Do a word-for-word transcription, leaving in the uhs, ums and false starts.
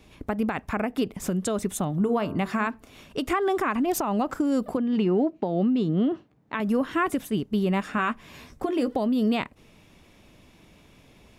ปฏิบัติภารกิจเซินโจวสิบสองด้วยนะคะอีกท่านนึงค่ะท่านที่สองก็คือคุณหลิวโป๋หมิงอายุห้าสิบสี่ปีนะคะคุณหลิวโป๋หมิงเนี่ย